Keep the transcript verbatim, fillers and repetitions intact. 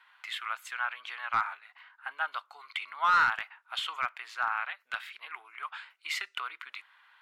sull'azionario in generale, andando a continuare a sovrappesare da fine luglio i settori più di